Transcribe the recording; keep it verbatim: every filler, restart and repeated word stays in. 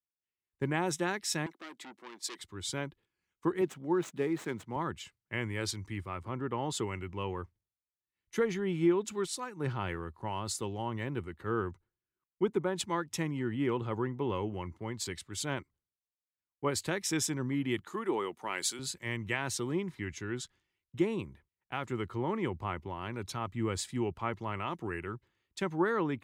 The Nasdaq sank by two point six percent for its worst day since March, and the S and P five hundred also ended lower. Treasury yields were slightly higher across the long end of the curve, with the benchmark ten-year yield hovering below one point six percent. West Texas Intermediate crude oil prices and gasoline futures gained after the Colonial Pipeline, a top U S fuel pipeline operator, temporarily